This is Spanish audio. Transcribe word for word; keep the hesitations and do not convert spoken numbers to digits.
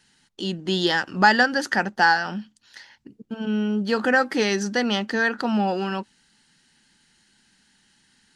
y día. Balón descartado. Mm, yo creo que eso tenía que ver como uno